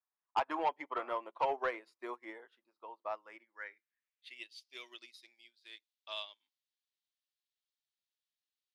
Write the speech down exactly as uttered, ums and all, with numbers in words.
I do want people to know Nicole Ray is still here. She just goes by Lady Ray. She is still releasing music. Um,